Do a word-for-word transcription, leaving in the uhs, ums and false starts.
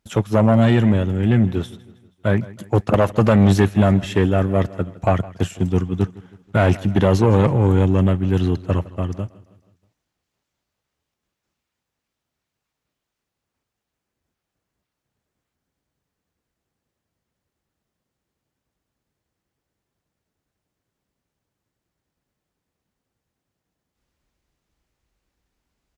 Çok zaman ayırmayalım, öyle mi diyorsun? Belki o tarafta da müze falan bir şeyler var tabii, parktır, şudur budur. Belki biraz oy- oyalanabiliriz o taraflarda.